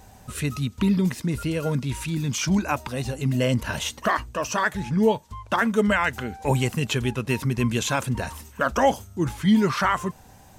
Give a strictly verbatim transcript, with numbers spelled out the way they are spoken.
für die Bildungsmisere und die vielen Schulabbrecher im Land hast. Ja, da sag ich nur, danke Merkel. Oh, jetzt nicht schon wieder das mit dem Wir schaffen das. Ja doch, und viele schaffen